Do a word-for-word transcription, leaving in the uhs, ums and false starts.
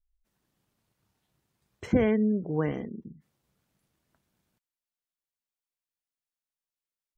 penguin,